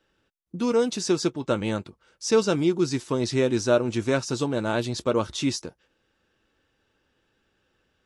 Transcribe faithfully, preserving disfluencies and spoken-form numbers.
Durante seu sepultamento, seus amigos e fãs realizaram diversas homenagens para o artista.